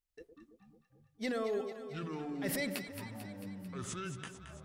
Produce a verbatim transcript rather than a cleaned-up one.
You know, you know, I think, I think.